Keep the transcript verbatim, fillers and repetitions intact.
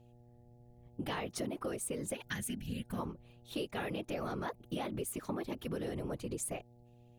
গাৰ্ডজনে কৈছিল যে আজি ভিৰ কম, সেইকাৰণে তেওঁ আমাক ইয়াত বেছি সময় থাকিবলৈ অনুমতি দিছে।